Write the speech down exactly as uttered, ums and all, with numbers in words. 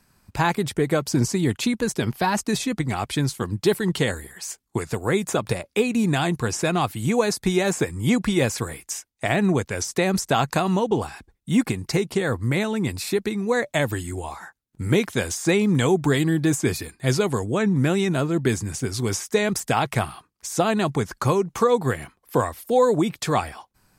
Package pickups and see your cheapest and fastest shipping options from different carriers. With rates up to eighty-nine percent off U S P S and U P S rates. And with the Stamps dot com mobile app, you can take care of mailing and shipping wherever you are. Make the same no-brainer decision as over one million other businesses with Stamps dot com. Sign up with code PROGRAM for a four-week trial.